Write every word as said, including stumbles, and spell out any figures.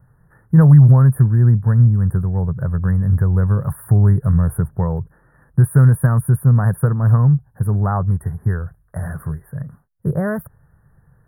You know, we wanted to really bring you into the world of Evergreen and deliver a fully immersive world. The Sonos sound system I have set at my home has allowed me to hear everything. Hey, Eric?